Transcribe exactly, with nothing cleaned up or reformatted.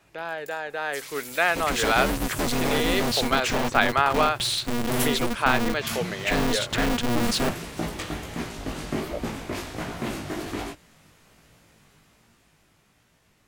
ได้ได้ได้คุณแน่นอนอยู่แล้วทีนี้ผมมาสงสัยมากว่ามีลูกค้าที่มาชมอย่างเงี้ยเยอะ